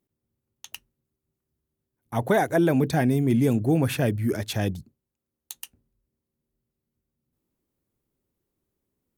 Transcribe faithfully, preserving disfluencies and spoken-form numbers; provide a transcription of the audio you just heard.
Akwai aƙalla mutane miliyan goma sha biyu a Chadi.